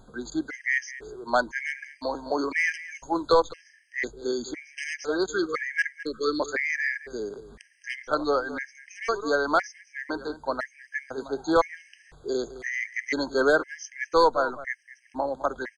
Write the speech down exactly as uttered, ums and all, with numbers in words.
al principio eh, mantener muy, muy unidos juntos, este, y eso y bueno, podemos seguir eh, trabajando en el y además con las de gestión eh, que tienen que ver todo para los que formamos parte de